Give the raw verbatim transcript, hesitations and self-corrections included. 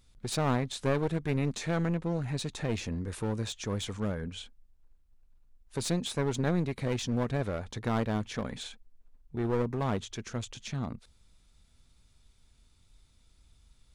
Besides, there would have been interminable hesitation before this choice of roads. For since there was no indication whatever to guide our choice, we were obliged to trust to chance.